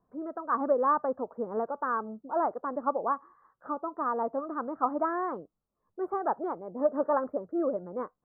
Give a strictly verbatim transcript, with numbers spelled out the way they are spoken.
พี่ไม่ต้องการให้เบลล่าไปถกเถียงอะไรก็ตามอะไรก็ตามที่เขาบอกว่าเขาต้องการอะไรจะต้องทำให้เขาให้ได้ไม่ใช่แบบเนี่ยเนี่ยเธอเธอกำลังเถียงพี่อยู่เห็นไหมเนี่ย